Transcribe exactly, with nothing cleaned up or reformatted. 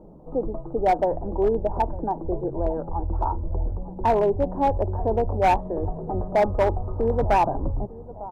digits together and glue the hex nut digit layer on top. I laser cut acrylic washers and fed bolts through the bottom.